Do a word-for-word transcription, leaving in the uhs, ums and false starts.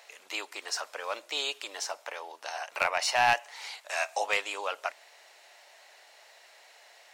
diu quin és el preu antic, quin és el preu de rebaixat, eh, o bé diu el